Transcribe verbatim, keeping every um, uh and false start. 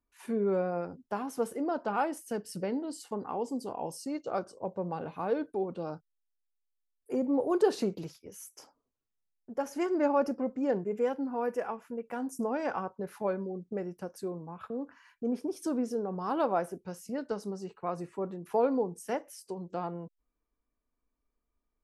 für das, was immer da ist, selbst wenn es von außen so aussieht, als ob er mal halb oder eben unterschiedlich ist. Das werden wir heute probieren. Wir werden heute auf eine ganz neue Art eine Vollmond-Meditation machen, nämlich nicht so, wie sie normalerweise passiert, dass man sich quasi vor den Vollmond setzt und dann